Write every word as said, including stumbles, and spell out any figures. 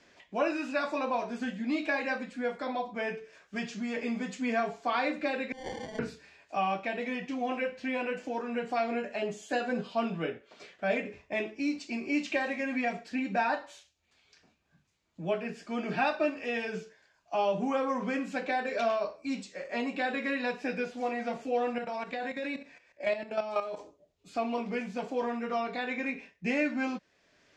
What is this raffle about? This is a unique idea which we have come up with, which we in which we have five categories. Uh, category two hundred, three hundred, four hundred, five hundred, and seven hundred, right? And each in each category we have three bats. What is going to happen is uh, whoever wins the category, uh, each any category. Let's say this one is a four hundred dollar category, and uh, someone wins the four hundred dollar category. They will